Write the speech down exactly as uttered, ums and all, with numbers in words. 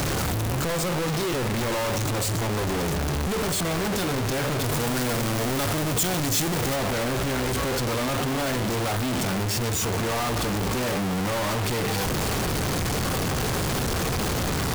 Cosa vuol dire biologico secondo voi? Io personalmente lo interpreto come una produzione di cibo proprio anche nel rispetto della natura e della vita, nel senso più alto del termine, no? Anche